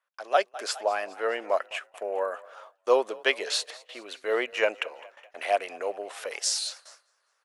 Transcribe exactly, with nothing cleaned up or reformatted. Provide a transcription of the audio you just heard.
I liked this lion very much, for, though the biggest, he was very gentle and had a noble face.